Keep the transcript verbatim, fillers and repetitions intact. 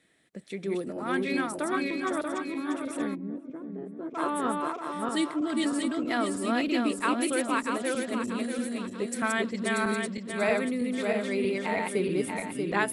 that you're doing the laundry. Start with so you can go do something else. You need to be outsourcing the time to do revenue generating activities. That's